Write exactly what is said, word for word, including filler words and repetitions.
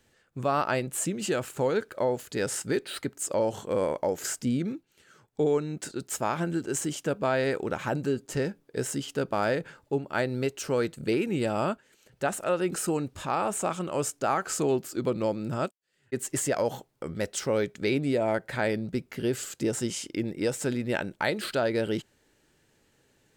war ein ziemlicher Erfolg auf der Switch, gibt es auch äh, auf Steam. Und zwar handelt es sich dabei, oder handelte es sich dabei, um ein Metroidvania, das allerdings so ein paar Sachen aus Dark Souls übernommen hat. Jetzt ist ja auch Metroidvania kein Begriff, der sich in erster Linie an Einsteiger richtet.